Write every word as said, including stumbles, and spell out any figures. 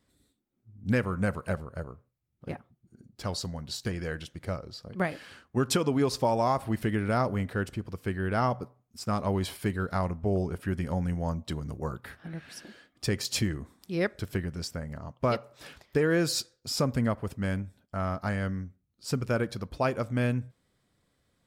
Never, never, ever, ever. Like, yeah. Tell someone to stay there just because. Like, right. We're till the wheels fall off. We figured it out. We encourage people to figure it out, but it's not always figure outable if you're the only one doing the work. one hundred percent. It takes two yep. to figure this thing out. But yep. there is something up with men. Uh, I am sympathetic to the plight of men.